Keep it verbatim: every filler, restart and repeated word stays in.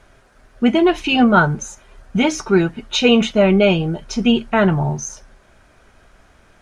Within a few months, this group changed their name to the Animals.